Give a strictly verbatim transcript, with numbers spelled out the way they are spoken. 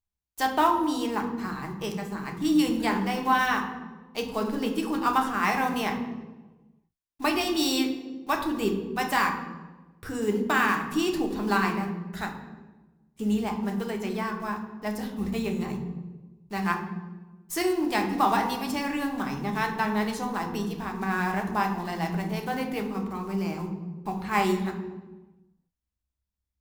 จะต้องมีหลักฐานเอกสารที่ยืนยันได้ว่าไอ้ผลผลิตที่คุณเอามาขายเราเนี่ยไม่ได้มีวัตถุดิบมาจากผืนป่าที่ถูกทำลายนะค่ะทีนี้แหละมันก็เลยจะยากว่าแล้วจะรู้ได้ยังไงนะคะซึ่งอย่างที่บอกว่าอันนี้ไม่ใช่เรื่องใหม่นะคะดังนั้นในช่วงหลายปีที่ผ่านมารัฐบาลของหลายๆประเทศก็ได้เตรียมความพร้อมไว้แล้วของไทยค่ะ